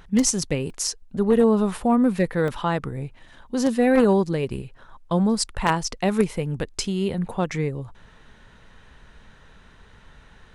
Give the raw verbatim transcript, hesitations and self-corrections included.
Missus Bates, the widow of a former vicar of Highbury, was a very old lady, almost past everything but tea and quadrille.